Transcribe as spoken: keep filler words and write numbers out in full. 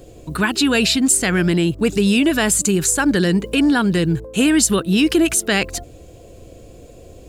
Graduation ceremony with the University of Sunderland in London. Here is what you can expect